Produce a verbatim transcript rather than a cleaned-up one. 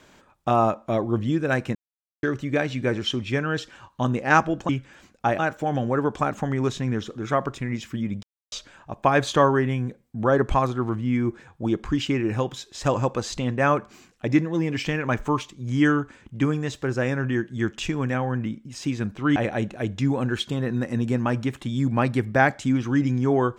uh, uh, review that I can share with you guys. You guys are so generous on the Apple platform, on whatever platform you're listening. There's there's opportunities for you to give us a five-star rating, write a positive review. We appreciate it. It helps help us stand out. I didn't really understand it my first year doing this, but as I entered year, year two and now we're into season three, I, I, I do understand it. And, and again, my gift to you, my gift back to you is reading your